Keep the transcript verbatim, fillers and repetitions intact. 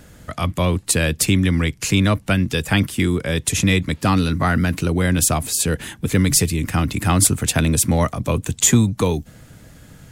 about uh, Team Limerick clean-up, and uh, thank you uh, to Sinead McDonald, Environmental Awareness Officer with Limerick City and County Council, for telling us more about the two go